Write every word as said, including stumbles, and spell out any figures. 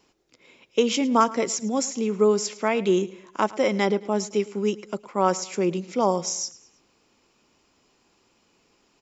Asian markets mostly rose Friday after another positive week across trading floors